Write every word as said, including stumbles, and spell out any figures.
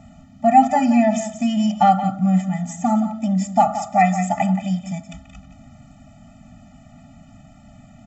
But after a year of steady upward movement, some think stock prices are inflated.